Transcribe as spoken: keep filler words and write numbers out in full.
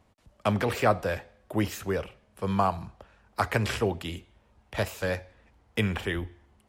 amgylchiadau, gweithwyr, fy mam, ac yn llogi pethau unrhyw